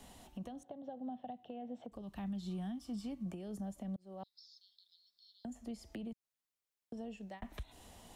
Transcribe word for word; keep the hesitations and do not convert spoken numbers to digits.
Então, se temos alguma fraqueza, se colocarmos diante de Deus, nós temos o auxílio do Espírito nos ajudar